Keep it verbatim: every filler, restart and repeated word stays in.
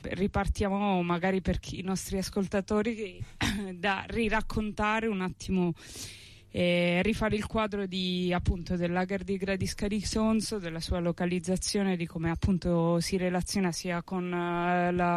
ripartiamo magari per chi, i nostri ascoltatori da riraccontare un attimo, eh, rifare il quadro di appunto del lager di Gradisca di Sonzo, della sua localizzazione, di come appunto si relaziona sia con uh, la